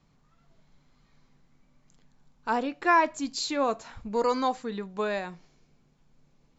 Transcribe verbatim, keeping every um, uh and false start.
а река течет бурунов и любэ